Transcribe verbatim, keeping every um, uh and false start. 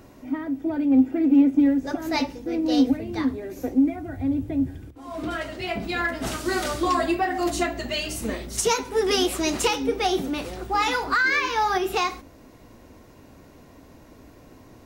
Had flooding in previous years. Looks like a good day for ducks. Years, but never anything. Oh my, the backyard is a river. Laura, you better go check the basement. Check the basement, check the basement. Why don't I always have